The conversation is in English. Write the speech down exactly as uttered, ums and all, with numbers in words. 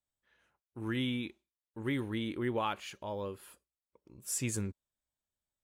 re re re rewatch all of season